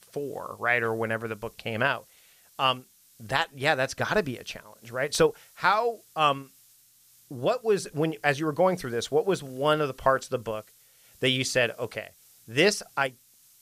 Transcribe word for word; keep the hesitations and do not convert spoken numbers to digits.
four, right? Or whenever the book came out. Um, that, yeah, that's gotta be a challenge, right? So how, um, what was, when, as you were going through this, what was one of the parts of the book that you said, okay, this, I,